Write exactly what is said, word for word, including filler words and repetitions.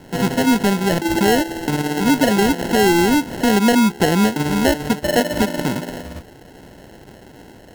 Et comme nous allons après, nous allons créer sur le même thème notre petite séquence.